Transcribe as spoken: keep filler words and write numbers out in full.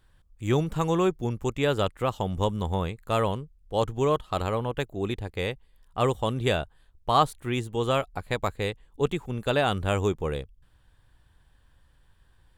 য়ুমথাংলৈ পোনপটীয়া যাত্ৰা সম্ভৱ নহয় কাৰণ পথবোৰত সাধাৰণতে কুঁৱলী থাকে আৰু সন্ধিয়া পাঁচ ত্ৰিশ বজাৰ আশে-পাশে অতি সোনকালে আন্ধাৰ হৈ পৰে।